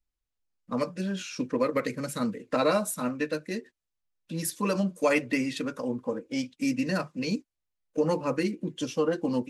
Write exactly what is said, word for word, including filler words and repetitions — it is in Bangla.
আমাদের শুক্রবার, বাট এখানে সানডে। তারা সানডেটাকে পিসফুল এবং কোয়াইট ডে হিসেবে কাউন্ট করে। এই এই দিনে আপনি কোনোভাবেই উচ্চস্বরে কোনো